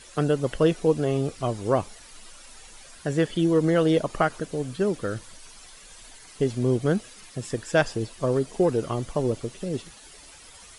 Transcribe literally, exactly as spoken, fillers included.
under the playful name of Rough, as if he were merely a practical joker. His movements and successes are recorded on public occasions.